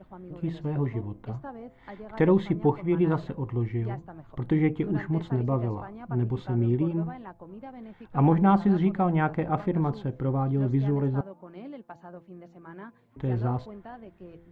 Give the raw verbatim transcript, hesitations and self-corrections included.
svého života, kterou si po chvíli zase odložil, protože tě už moc nebavila, nebo se mýlím? A možná jsi říkal nějaké afirmace, prováděl vizualizace té zásady.